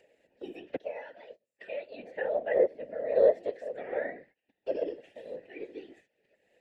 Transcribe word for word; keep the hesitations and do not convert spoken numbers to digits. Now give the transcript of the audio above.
You think, yeah, like, can't you tell by the super realistic scar? Pretty face.